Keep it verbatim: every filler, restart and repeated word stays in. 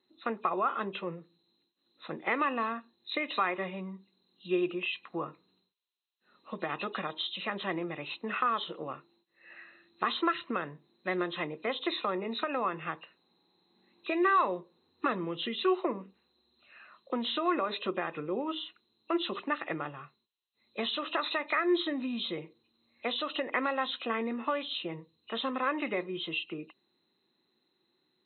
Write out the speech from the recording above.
von Bauer Anton, von Ermala zählt weiterhin jede Spur. Roberto kratzt sich an seinem rechten Hasenohr. Was macht man, wenn man seine beste Freundin verloren hat? Genau, man muss sie suchen. Und so läuft Roberto los und sucht nach Ermala. Er sucht auf der ganzen Wiese. Er sucht in Ermalas kleinem Häuschen, das am Rande der Wiese steht.